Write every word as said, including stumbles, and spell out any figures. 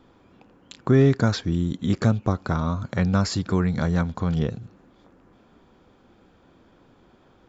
Kuih Kaswi Ikan Bakar and Nasi Goreng Ayam Kunyit